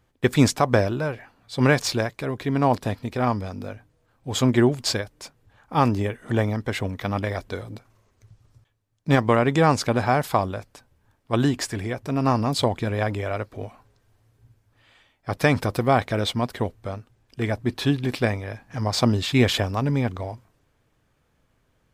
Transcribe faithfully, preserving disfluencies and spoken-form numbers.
Det finns tabeller som rättsläkare och kriminaltekniker använder och som grovt sett anger hur länge en person kan ha legat död. När jag började granska det här fallet var likstillheten en annan sak jag reagerade på. Jag tänkte att det verkade som att kroppen legat betydligt längre än vad Samirs erkännande medgav.